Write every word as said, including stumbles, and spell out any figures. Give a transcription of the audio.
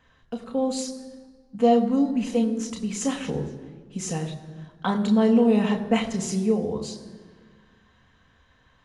"Of course, there will be things to be settled," he said, "and my lawyer had better see yours."